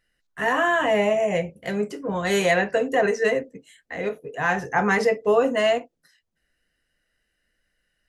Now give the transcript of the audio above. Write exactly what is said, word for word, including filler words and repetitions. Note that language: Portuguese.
Ah, é, é muito bom. E ela é tão inteligente. Aí eu, a, a mais depois, né?